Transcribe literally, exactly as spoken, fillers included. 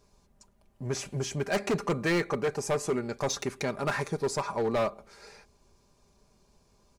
مش مش متاكد قد ايه قد ايه تسلسل النقاش كيف كان، انا حكيته صح او لا.